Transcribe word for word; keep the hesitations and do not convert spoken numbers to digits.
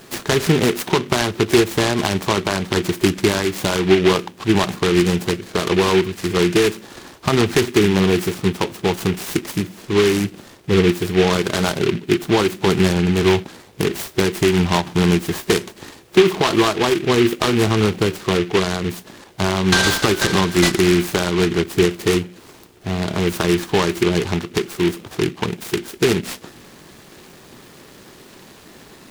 Taking it's quad band for G S M and tri-band for H S D P A, so we'll work pretty much wherever you're going to take it throughout the world, which is very good. one hundred fifteen millimetres from top to bottom, sixty-three millimetres wide, and at its widest point there in the middle, it's thirteen point five millimetres thick. Still quite lightweight, weighs only one hundred thirty-five grams. Um, the display technology is uh, regular T F T, uh, and it's a four eighty by eight hundred pixels, three point six inch.